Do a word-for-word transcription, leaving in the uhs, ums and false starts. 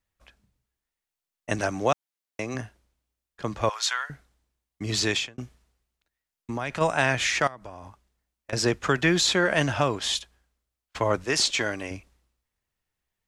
And I'm welcoming composer, musician, Michael Ash Sharbaugh as a producer and host for this journey